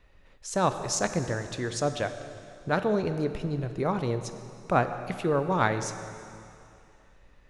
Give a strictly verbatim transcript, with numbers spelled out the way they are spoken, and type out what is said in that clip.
Self is secondary to your subject, not only in the opinion of the audience, but, if you are wise,